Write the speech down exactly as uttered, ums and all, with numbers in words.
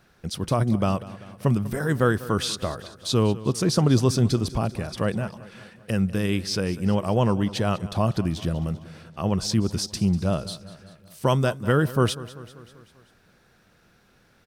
And so we're talking about from the very, very first start. So let's say somebody's listening to this podcast right now, and they say, you know what, I want to reach out and talk to these gentlemen. I want to see what this team does. From that very first